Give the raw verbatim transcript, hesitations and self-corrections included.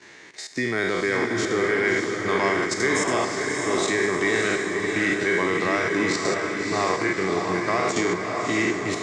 S time, da bi uspeo nabaviti sredstva, kroz jedno vrijeme bi trebali odraditi isto na pripremnu dokumentaciju i